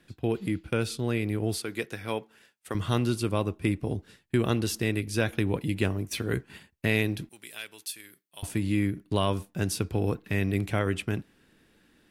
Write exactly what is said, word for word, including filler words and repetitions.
support you personally, and you also get the help from hundreds of other people who understand exactly what you're going through and will be able to offer you love and support and encouragement.